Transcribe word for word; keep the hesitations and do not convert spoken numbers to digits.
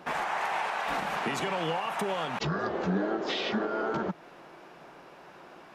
He's going to loft one.